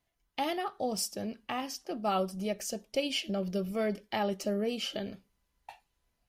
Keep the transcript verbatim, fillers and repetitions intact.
Anna Austen asked about the acceptation of the word alliteration.